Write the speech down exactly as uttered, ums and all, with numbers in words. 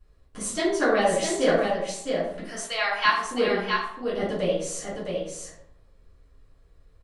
The stems are rather, stems stiff, are rather stiff because they are half, they are half wood at the base. At the base.